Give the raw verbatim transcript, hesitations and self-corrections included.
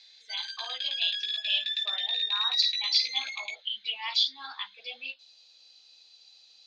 an alternative name for a large national or international academic